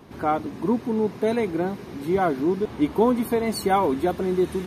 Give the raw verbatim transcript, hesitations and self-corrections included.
grupo no Telegram de ajuda e com o diferencial de aprender tudo